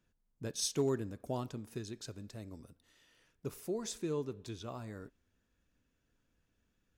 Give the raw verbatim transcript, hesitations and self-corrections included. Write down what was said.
that's stored in the quantum physics of entanglement. The force field of desire